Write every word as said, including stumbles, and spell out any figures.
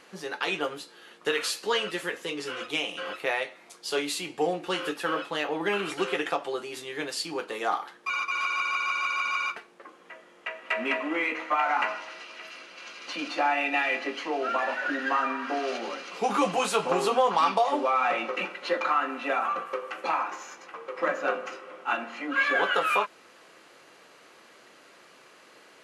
and items that explain different things in the game, okay? So you see bone plate, deterrent plant. What we're going to do is look at a couple of these and you're going to see what they are. Me great father, teach I and I to throw Babaku man board. Hugo Buza Buzamo Mambo? Why picture conjure, past, present, and future. What the fuck?